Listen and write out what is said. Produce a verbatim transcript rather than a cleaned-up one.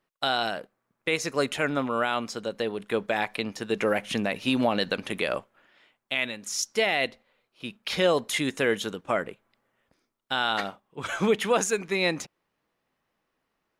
uh, basically turn them around so that they would go back into the direction that he wanted them to go. And instead, he killed two-thirds of the party, uh, which wasn't the intent.